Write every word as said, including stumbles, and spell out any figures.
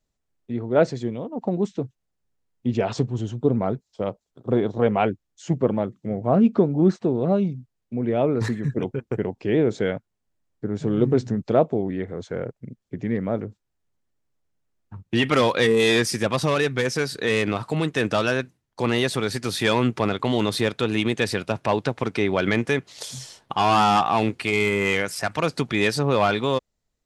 Y dijo, gracias. Yo, no, no, con gusto. Y ya se puso súper mal, o sea, re, re mal, súper mal. Como, ay, con gusto, ay, ¿cómo le hablas? Y yo, pero, pero ¿qué? O sea, pero solo le presté un trapo, vieja, o sea, ¿qué tiene de malo? Oye, pero eh, si te ha pasado varias veces, eh, ¿no has como intentado hablar con ella sobre la situación, poner como unos ciertos límites, ciertas pautas? Porque igualmente, a- aunque sea por estupideces o algo,